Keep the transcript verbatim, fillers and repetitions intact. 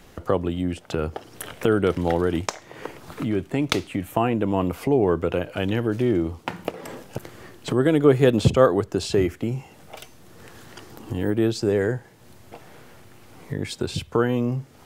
I probably used a third of them already. You would think that you'd find them on the floor, but I, I never do. So we're going to go ahead and start with the safety. There it is there. Here's the spring.